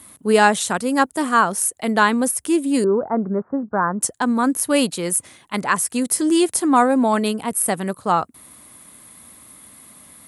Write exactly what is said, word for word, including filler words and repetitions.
We are shutting up the house, and I must give you and Missus Brandt a month's wages and ask you to leave tomorrow morning at seven o'clock.